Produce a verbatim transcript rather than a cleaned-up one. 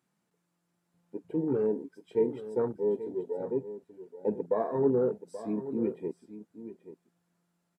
The two men exchanged some words with the rabbit, and the bar owner seemed irritated.